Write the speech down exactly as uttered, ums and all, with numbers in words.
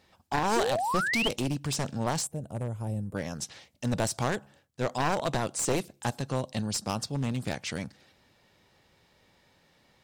all at fifty to eighty percent less than other high-end brands. And the best part? They're all about safe, ethical, and responsible manufacturing.